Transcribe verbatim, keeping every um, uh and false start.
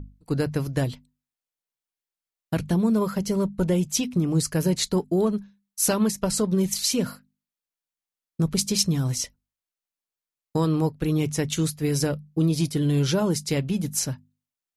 куда-то вдаль. Артамонова хотела подойти к нему и сказать, что он самый способный из всех, но постеснялась. Он мог принять сочувствие за унизительную жалость и обидеться,